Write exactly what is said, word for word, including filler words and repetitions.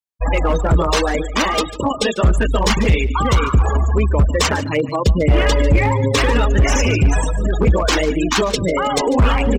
It goes the wrong way, hey, pop the guns to some P, P. We got the champagne hopping, fill up the cheese. We got ladies dropping,